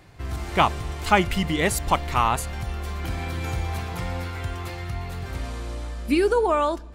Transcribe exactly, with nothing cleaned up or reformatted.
กับไทย พี บี เอส Podcast View the world